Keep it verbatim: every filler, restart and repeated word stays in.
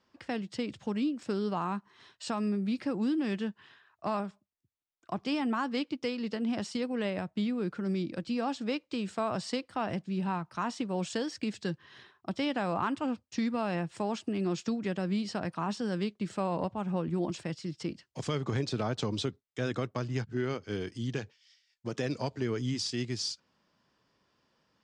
kvalitets proteinfødevarer, som vi kan udnytte, og Og det er en meget vigtig del i den her cirkulære bioøkonomi, og de er også vigtige for at sikre, at vi har græs i vores sædskifte. Og det er der jo andre typer af forskning og studier, der viser, at græsset er vigtigt for at opretholde jordens fertilitet. Og før vi går hen til dig, Tom, så gad jeg godt bare lige at høre, uh, Ida, hvordan oplever I S I G G E S